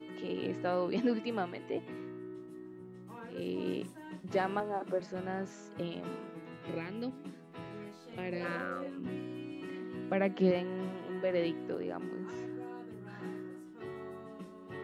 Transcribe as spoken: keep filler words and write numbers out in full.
que he estado viendo últimamente, eh, llaman a personas eh, random para, para que den un veredicto, digamos.